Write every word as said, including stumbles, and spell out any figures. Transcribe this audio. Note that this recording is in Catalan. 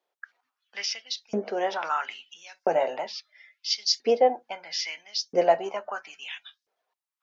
Les seves pintures a l'oli i aquarel·les s'inspiren en escenes de la vida quotidiana.